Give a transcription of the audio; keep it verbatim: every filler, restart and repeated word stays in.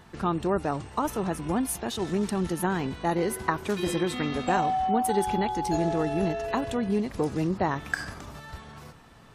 The Intercom doorbell also has one special ringtone design. That is, after visitors ring the bell, once it is connected to indoor unit, outdoor unit will ring back.